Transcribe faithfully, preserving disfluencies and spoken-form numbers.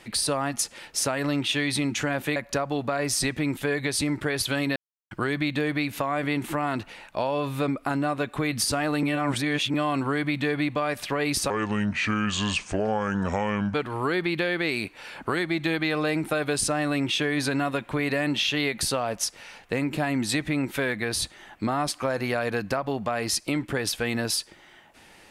Sights, Sailing Shoes in traffic, double base, Zipping Fergus, Impress Venus. Ruby Doobie five in front of um, Another Quid, Sailing in rushing on. Ruby Doobie by three. Sailing Shoes is flying home. But Ruby Doobie, Ruby Doobie a length over Sailing Shoes, Another Quid and She Excites. Then came Zipping Fergus, Masked Gladiator, Double Base, Impress Venus.